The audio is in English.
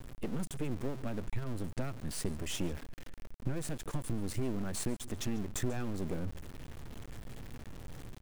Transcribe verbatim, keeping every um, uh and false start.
"It must have been brought by the powers of darkness," said Bashir. "No such coffin was here when I searched the chamber two hours ago."